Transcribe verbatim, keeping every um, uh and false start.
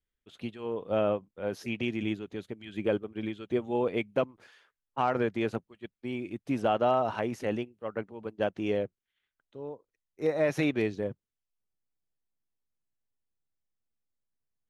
उसकी जो CD release होती है, उसके म्यूजिक एल्बम रिलीज होती है, वो एकदम फाड़ देती है सब कुछ, इतनी इतनी ज्यादा हाई सेलिंग प्रोडक्ट वो बन जाती है। तो ये ऐसे ही बेस्ड है।